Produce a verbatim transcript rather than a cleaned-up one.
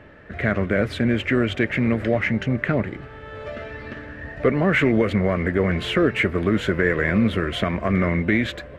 cattle deaths in his jurisdiction of Washington County. But Marshall wasn't one to go in search of elusive aliens or some unknown beast.